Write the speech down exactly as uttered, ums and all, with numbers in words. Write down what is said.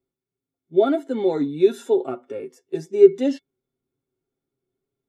One of the more useful updates is the addition